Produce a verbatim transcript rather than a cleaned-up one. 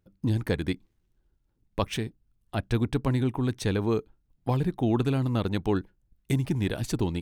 ഞാൻ കരുതി. പക്ഷേ അറ്റകുറ്റപ്പണികൾക്കുള്ള ചെലവ് വളരെ കൂടുതലാണെന്നറിഞ്ഞപ്പോൾ എനിക്ക് നിരാശ തോന്നി.